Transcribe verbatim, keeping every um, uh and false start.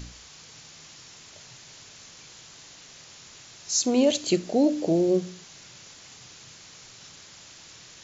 смерти ку ку